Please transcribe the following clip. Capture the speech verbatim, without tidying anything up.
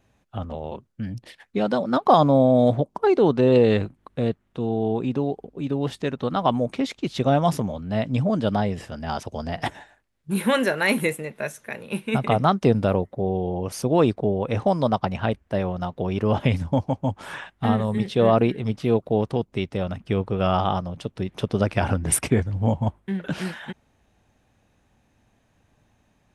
あの、うん。いや、でもなんかあの、北海道で、えっと、移動、移動してると、なんかもう景色違いますもんね。日本じゃないですよね、あそこね。日本じゃないですね、確かに。なんか、なんて言うんだろう、こう、すごい、こう、絵本の中に入ったような、こう、色合いのうんうあの、ん道を歩い、うんうん。道をこう、通っていたような記憶が、あの、ちょっと、ちょっとだけあるんですけれども。うんうん